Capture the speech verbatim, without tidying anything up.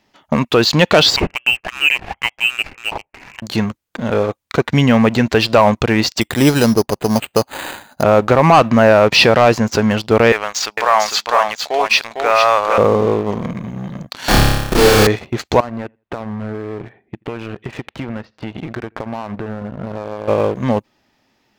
Ну, то есть, мне кажется, один, э, как минимум один тачдаун привести Кливленду, потому что э, громадная вообще разница между Рейвенс и Браунс в плане коучинга э, э, и в плане там э, и той же эффективности игры команды. Э, ну,